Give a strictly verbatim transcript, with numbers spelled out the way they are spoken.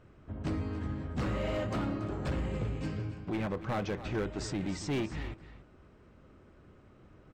We have a project here at the C D C